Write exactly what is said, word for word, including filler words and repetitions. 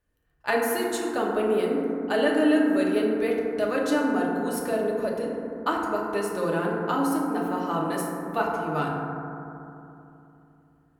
اَمہِ سۭتۍ چھُ کمپنیَن الگ الگ ؤرۍیَن پٮ۪ٹھ توجہ مرکوز کرنہٕ کھۄتہٕ اتھ وقتس دوران اوسط نفع ہاونس وتھ یِوان۔